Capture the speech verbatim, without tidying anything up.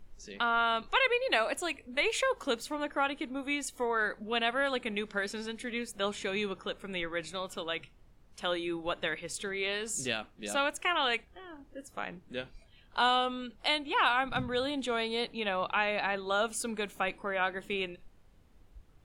See. Um, but I mean, you know, it's like they show clips from the Karate Kid movies for whenever like a new person is introduced, they'll show you a clip from the original to like tell you what their history is. Yeah, yeah. So it's kind of like, eh, it's fine. Yeah. Um, and yeah, I'm I'm really enjoying it. You know, I I love some good fight choreography, and